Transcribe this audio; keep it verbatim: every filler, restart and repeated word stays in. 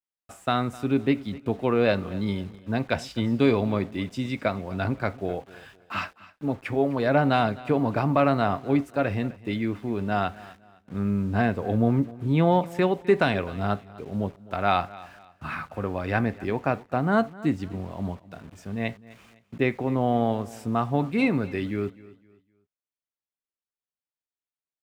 発散するべきところやのに、なんかしんどい思いでいちじかんをなんかこう、あ、もう今日もやらな、今日も頑張らな、追いつかれへんっていう風な、うん、なんやと重みを背負ってたんやろうなって思ったら、あ、これはやめてよかったなって自分は思ったんですよね。で、このスマホゲームで言う